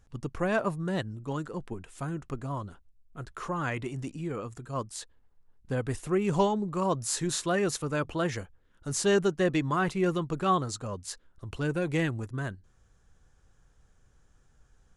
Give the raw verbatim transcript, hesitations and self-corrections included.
But the prayer of men going upward found Pegana, and cried in the ear of the gods, There be three home gods who slay us for their pleasure, and say that they be mightier than Pegana's gods, and play their game with men.